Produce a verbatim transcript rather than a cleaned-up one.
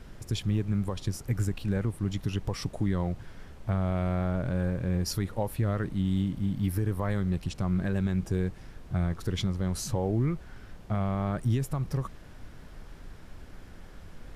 Jesteśmy jednym właśnie z egzekillerów, ludzi, którzy poszukują e, e, swoich ofiar i, i, i wyrywają im jakieś tam elementy, e, które się nazywają soul. E, jest tam trochę